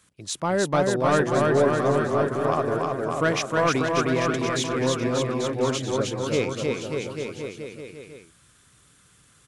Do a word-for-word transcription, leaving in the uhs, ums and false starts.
Inspired by the large father, fresh parties for the anti-extremist forces of the K.